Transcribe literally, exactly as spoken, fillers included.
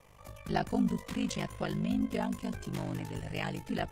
La conduttrice è attualmente anche al timone del reality La